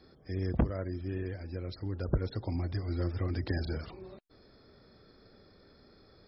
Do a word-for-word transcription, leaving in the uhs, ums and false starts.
et pour arriver à Djalasogo d'après ce qu'on m'a dit aux environs de quinze heures.